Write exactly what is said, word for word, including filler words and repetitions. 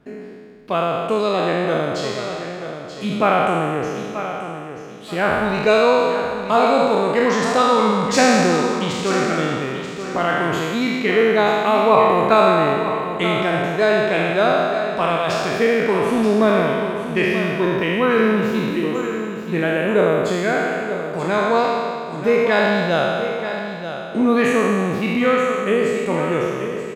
para toda la llanura manchega y para Tomelloso. Se ha adjudicado algo por lo que hemos estado luchando históricamente, para conseguir que venga agua potable en cantidad y calidad para abastecer el consumo humano de cincuenta y nueve municipios de la llanura manchega con agua de calidad. Uno de esos municipios es Tomelloso.